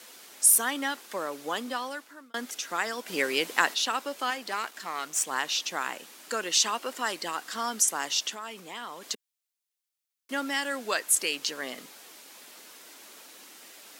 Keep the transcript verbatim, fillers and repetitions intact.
Sign up for a one dollar per month trial period at shopify.com slash try. Go to shopify.com slash try now to no matter what stage you're in.